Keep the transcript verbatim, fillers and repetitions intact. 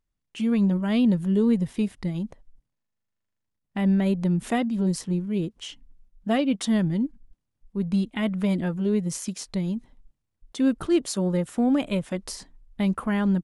during the reign of Louis the fifteenth and made them fabulously rich, they determined, with the advent of Louis the sixteenth, to eclipse all their former efforts and crown the